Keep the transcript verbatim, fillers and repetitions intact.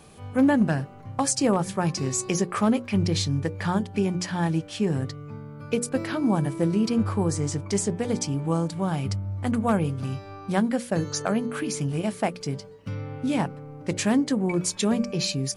Remember, osteoarthritis is a chronic condition that can't be entirely cured. It's become one of the leading causes of disability worldwide, and worryingly, younger folks are increasingly affected. Yep, the trend towards joint issues